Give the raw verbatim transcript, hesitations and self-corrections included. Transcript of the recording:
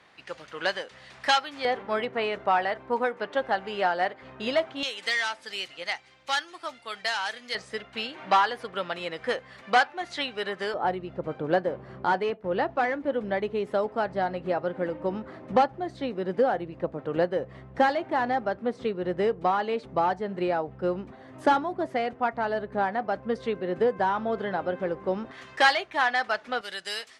அறிவிக்கப்பட்டுள்ளது. கவிஞர், மொழிபெயர்ப்பாளர், புகழ்பெற்ற கல்வியாளர், இலக்கிய இதழாசிரியர் என பன்முகம் கொண்ட அறிஞர் சிற்பி பாலசுப்ரமணியனுக்கு பத்மஸ்ரீ விருது அறிவிக்கப்பட்டுள்ளது. அதேபோல பழம்பெரும் நடிகை சௌகார் ஜானகி அவர்களுக்கும் பத்மஸ்ரீ விருது அறிவிக்கப்பட்டுள்ளது. கலைக்கான பத்மஸ்ரீ விருது பாலேஷ் பாஜந்திரியாவுக்கும், சமூக செயற்பாட்டாளருக்கான பத்மஸ்ரீ விருது தாமோதரன் அவர்களுக்கும், கலைக்கான பத்ம விருது